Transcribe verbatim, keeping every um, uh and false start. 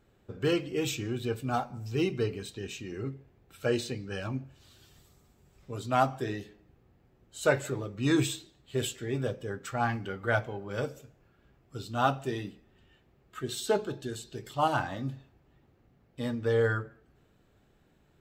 Big issues, if not the biggest issue facing them, was not the sexual abuse history that they're trying to grapple with, was not the precipitous decline in their